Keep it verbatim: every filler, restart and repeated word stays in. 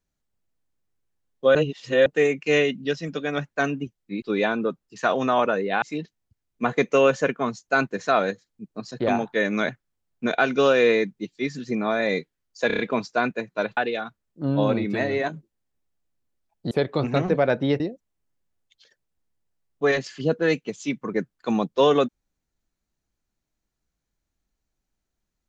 Pues fíjate que yo siento que no es tan difícil estudiando, quizá una hora diaria, más que todo es ser constante, ¿sabes? Entonces como Ya. que no es, no es algo de difícil, sino de ser constante, estar en área, Mm, hora y entiendo. media. ¿Y ser constante Ujú. para ti, tío? Pues fíjate de que sí, porque como todos los